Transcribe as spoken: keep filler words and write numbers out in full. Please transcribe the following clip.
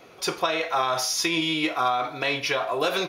to play a C uh, major eleven